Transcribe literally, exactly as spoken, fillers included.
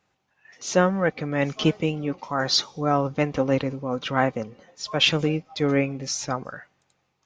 Some recommend keeping new cars well ventilated while driving, especially during the summer.